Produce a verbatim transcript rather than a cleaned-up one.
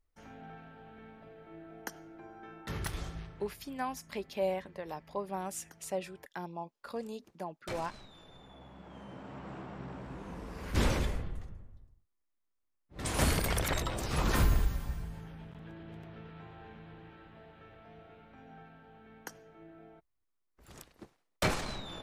Aux finances précaires de la province s'ajoute un manque chronique d'emplois.